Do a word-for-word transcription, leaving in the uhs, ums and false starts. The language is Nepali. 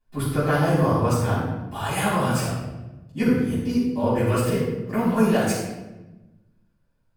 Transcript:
पुस्तकालयको अवस्था भयावह छ। यो यति अव्यवस्थित र मैला छ।